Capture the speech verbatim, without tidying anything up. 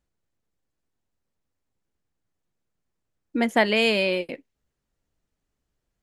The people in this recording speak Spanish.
Me sale